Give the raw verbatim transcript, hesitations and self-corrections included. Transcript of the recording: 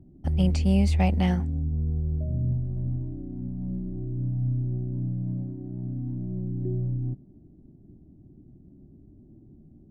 not need to use right now.